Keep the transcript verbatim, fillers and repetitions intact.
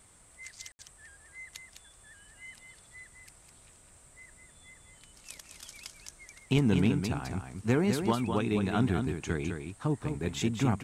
In the meantime, there is one waiting under the tree, hoping that she'd drop